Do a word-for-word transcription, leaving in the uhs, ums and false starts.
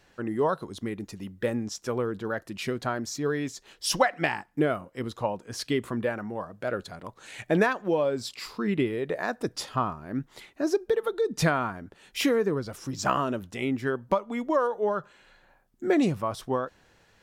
In New York, it was made into the Ben Stiller-directed Showtime series Sweat Mat. No, it was called Escape from Dannemora, better title. And that was treated at the time as a bit of a good time. Sure, there was a frisson of danger, but we were, or many of us were,